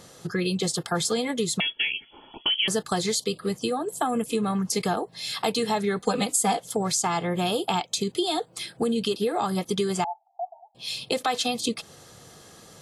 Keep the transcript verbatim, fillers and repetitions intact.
Greeting just to personally introduce myself. It was a pleasure speaking with you on the phone a few moments ago. I do have your appointment set for Saturday at two p m When you get here, all you have to do is ask. If by chance you can